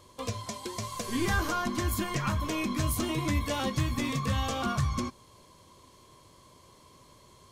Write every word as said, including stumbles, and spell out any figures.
يا هاجسي عطني قصيدة جديدة